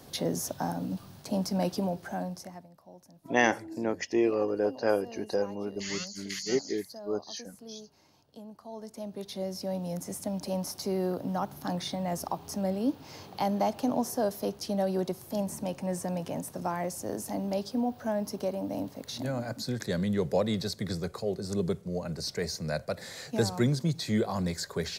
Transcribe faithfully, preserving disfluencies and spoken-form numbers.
which is um, tend to make you more prone to having colds and flus. نه نکته قابل توجه در مورد مدیریت ارتباطش نیست. In colder temperatures, your immune system tends to not function as optimally, and that can also affect, you know, your defense mechanism against the viruses and make you more prone to getting the infection. No, absolutely. I mean, your body, just because of the cold, is a little bit more under stress than that. But yeah. This brings me to our next question.